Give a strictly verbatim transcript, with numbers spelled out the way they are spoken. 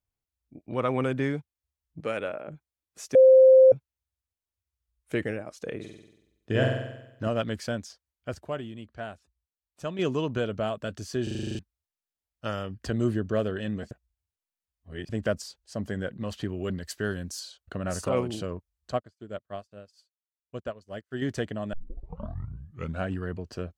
what I want to do, but uh, still figuring it out stage. Yeah, no, that makes sense. That's quite a unique path. Tell me a little bit about that decision uh, to move your brother in with. Well, you think that's something that most people wouldn't experience coming out of so, college. So talk us through that process, what that was like for you, taking on that, and how you were able to